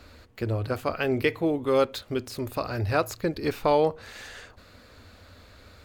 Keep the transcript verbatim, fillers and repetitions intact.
Genau, der Verein Gecko gehört mit zum Verein Herzkind e V